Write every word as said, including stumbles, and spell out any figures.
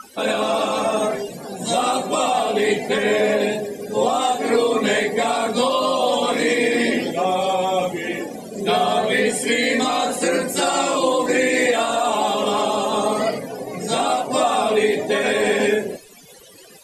Zapalite vatru neka gori, da bi svima srca ugrijala. Zapalite